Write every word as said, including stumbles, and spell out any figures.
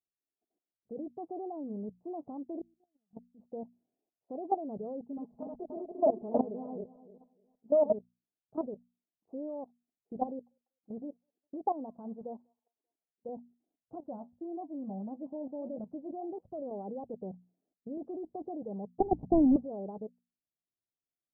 ペリットセル内にむっつのサンプリングを発揮して、それぞれの領域の力的な機能を捉える合図、上部、下部、中央、左、右、みたいな感じで、で、各アスキー文字にも同じ方法でろく次元ベクトルを割り当てて、ユークリッド距離で最も近い文字を選ぶ。